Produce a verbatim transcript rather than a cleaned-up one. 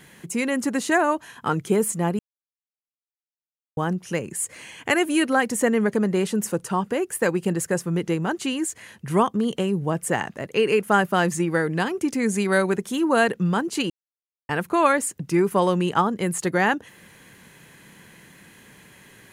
Tune into the show on Kiss ninety one place. And if you'd like to send in recommendations for topics that we can discuss for Midday Munchies, drop me a WhatsApp at eight eight five five zero nine two two zero with the keyword Munchie. And of course, do follow me on Instagram